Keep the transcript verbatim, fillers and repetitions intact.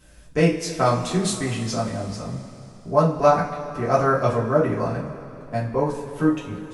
Bates found two species on the Amazon, one black, the other of a ruddy line, and both fruit eaters.